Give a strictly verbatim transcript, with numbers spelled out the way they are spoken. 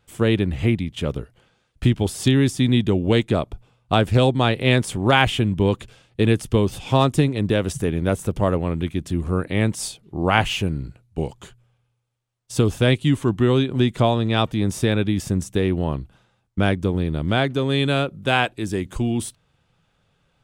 afraid and hate each other. People seriously need to wake up. I've held my aunt's ration book, and it's both haunting and devastating. That's the part I wanted to get to, her aunt's ration book. So thank you for brilliantly calling out the insanity since day one, Magdalena. Magdalena, that is a cool story.